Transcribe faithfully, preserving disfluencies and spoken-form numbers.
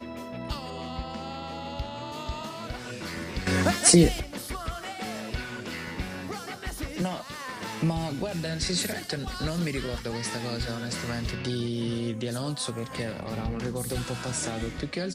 Sì. No, ma guarda, sinceramente n non mi ricordo questa cosa onestamente di di Alonso perché ora ho un ricordo un po' passato. Più che al